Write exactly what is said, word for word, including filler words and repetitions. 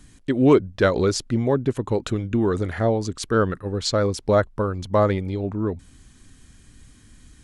It would, doubtless, be more difficult to endure than Howell's experiment over Silas Blackburn's body in the old room.